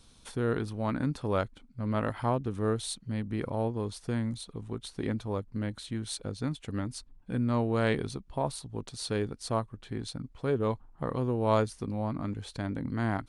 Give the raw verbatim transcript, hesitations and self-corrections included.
If there is one intellect, no matter how diverse may be all those things of which the intellect makes use as instruments, in no way is it possible to say that Socrates and Plato are otherwise than one understanding man.